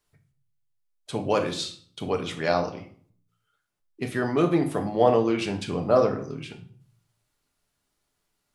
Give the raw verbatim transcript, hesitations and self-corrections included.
to what is, to what is reality. If you're moving from one illusion to another illusion,